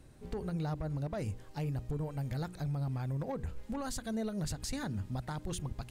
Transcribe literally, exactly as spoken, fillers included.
Ito ng laban mga bay ay napuno ng galak ang mga manonood mula sa kanilang nasaksihan matapos magpakita